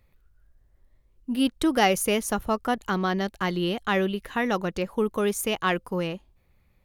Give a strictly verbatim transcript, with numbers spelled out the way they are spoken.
গীতটো গাইছে শ্বফকত আমানত আলীয়ে আৰু লিখাৰ লগতে সুৰ কৰিছে আৰ্কোৱে।